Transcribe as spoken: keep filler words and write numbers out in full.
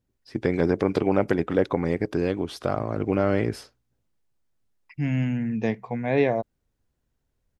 Si tengas de pronto alguna película de comedia que te haya gustado alguna vez. Mm, de comedia.